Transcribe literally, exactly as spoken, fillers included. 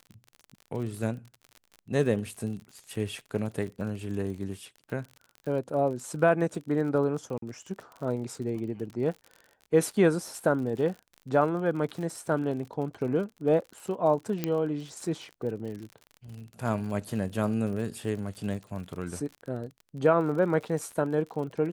O yüzden ne demiştin şey şıkkına, teknolojiyle ilgili şıkkı? Evet abi, sibernetik bilim dalını sormuştuk hangisiyle ilgilidir diye. Eski yazı sistemleri, canlı ve makine sistemlerinin kontrolü ve su altı jeolojisi şıkları mevcut. Tamam, makine, canlı ve şey makine kontrolü. Si- ha, canlı ve makine sistemleri kontrolü